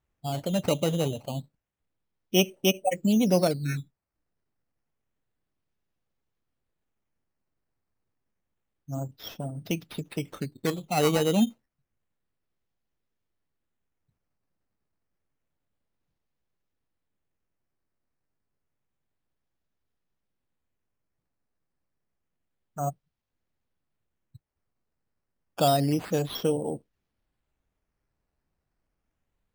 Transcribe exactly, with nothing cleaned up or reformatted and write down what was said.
हाँ तो मैं चौपर से कर लेता हूँ। एक एक काटनी है कि दो काटनी है? अच्छा ठीक ठीक ठीक ठीक, चलो आगे क्या करूँ? हाँ, काली सरसों।